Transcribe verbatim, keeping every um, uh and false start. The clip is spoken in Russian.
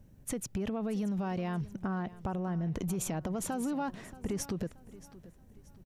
тридцать первого января, а парламент десятого созыва приступит